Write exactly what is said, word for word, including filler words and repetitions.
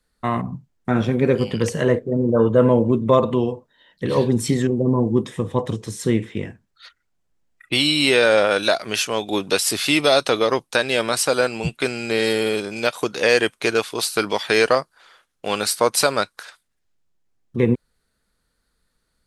اه، عشان كده كنت بسألك يعني لو ده موجود برضو، الاوبن سيزون ده موجود في فترة الصيف يعني. في آه، لا مش موجود، بس في بقى تجارب تانية، مثلا ممكن آه، ناخد قارب كده في وسط البحيرة ونصطاد سمك. جميل.